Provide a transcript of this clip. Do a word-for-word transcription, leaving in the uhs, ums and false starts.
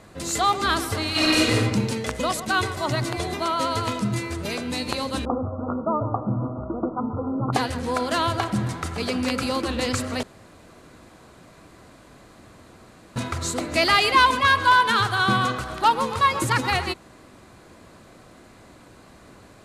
Son así los campos de Cuba, en medio del esplendor de campiña y alborada, que en medio del esplendor que la irá una tonada con un mensaje de